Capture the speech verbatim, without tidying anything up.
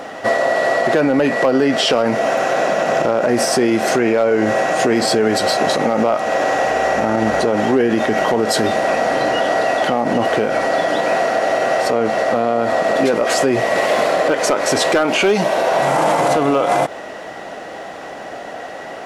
Again, they're made by Leadshine, uh, A C three oh three series or something like that, and uh, really good quality. Can't knock it. So uh, yeah, that's the X-axis gantry. Let's have a look.